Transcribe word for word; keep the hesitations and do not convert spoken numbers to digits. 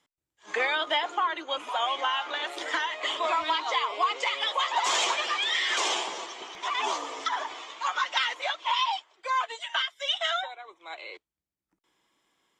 Girl, that party was so live last night. Girl, watch out, watch out, watch out. Oh my God, is he okay? Girl, did you not see him? Girl, that was my ex.